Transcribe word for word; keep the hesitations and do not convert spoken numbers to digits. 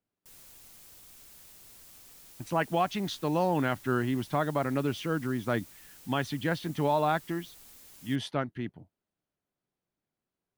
It's like watching Stallone after he was talking about another surgery. He's like, my suggestion to all actors, use stunt people.